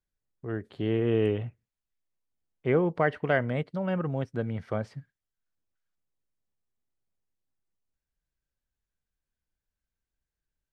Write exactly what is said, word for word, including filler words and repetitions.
Porque eu, particularmente, não lembro muito da minha infância.